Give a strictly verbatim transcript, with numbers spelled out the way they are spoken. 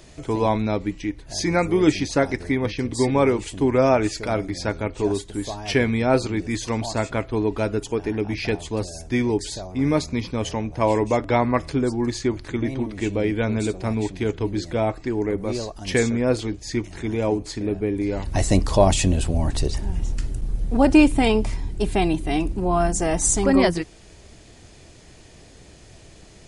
თოლო ამ ნაბიჯით. სინამდვილეში საკითხი იმაში მდგომარეობს, თუ რა არის კარგი საქართველოსთვის. ჩემი აზრით ის, რომ საქართველოს გადაწყვეტილების შეცვლას ცდილობს, იმას ნიშნავს, რომ მთავრობა გამართლებული სიფრთხილით უდგება ირანელებთან ურთიერთობის გააქტიურებას. ჩემი აზრით სიფრთხილე აუცილებელია. I think caution is warranted. What do you think, if anything, was a single